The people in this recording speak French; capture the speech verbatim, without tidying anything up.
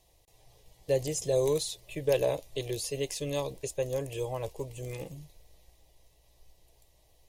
Ladislaos Kubala est le sélectionneur espagnol durant la Coupe du monde.